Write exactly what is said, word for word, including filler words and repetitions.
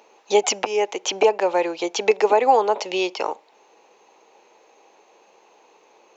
Я тебе это, тебе говорю, я тебе говорю, он ответил.